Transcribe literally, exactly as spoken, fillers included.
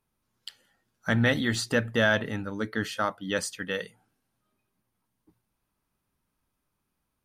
I met your step-dad in the liquor shop yesterday.